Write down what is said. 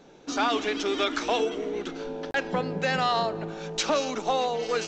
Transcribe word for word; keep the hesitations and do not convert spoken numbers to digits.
Out into the cold, and from then on, Toad Hall was